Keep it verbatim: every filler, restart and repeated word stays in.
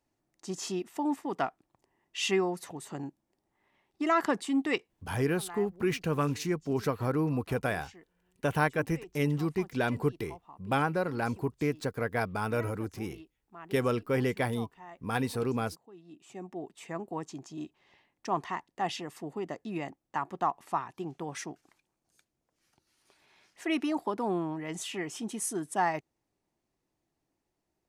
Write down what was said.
极其丰富的石油储存。伊拉克军队 भाइरसको पृष्ठवंशीय पोषकहरू मुख्यतया तथाकथित एन्जुटिक लामखुट्टे बाँदर लामखुट्टे चक्रका बाँदरहरू थिए। केवल कहिलेकाहीँ मानिसहरूमा 会议宣布全国紧急状态，但是府会的议员达不到法定多数。菲律宾活动人士星期四在